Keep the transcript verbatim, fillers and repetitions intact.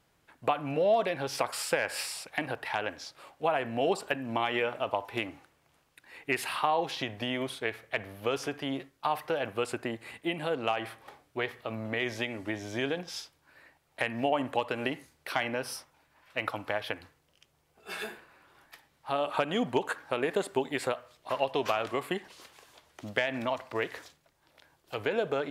But more than her success and her talents, what I most admire about Ping is how she deals with adversity after adversity in her life with amazing resilience and, more importantly, kindness and compassion. Her, her new book, her latest book, is her, her autobiography, Bend Not Break, available